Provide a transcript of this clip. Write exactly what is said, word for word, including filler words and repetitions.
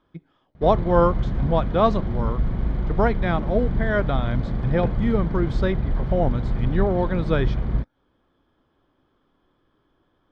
what works and what doesn't work, to break down old paradigms and help you improve safety performance in your organization.